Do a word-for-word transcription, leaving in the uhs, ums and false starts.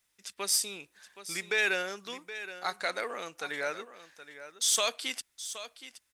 tipo assim, tipo assim liberando, liberando a cada run, tá ligado? Run, tá ligado? Só que, só que